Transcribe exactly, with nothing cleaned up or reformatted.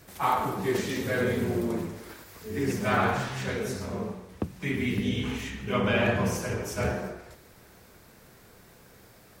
a utešiteli můj, ty znáš všecko, ty vidíš do mého srdce.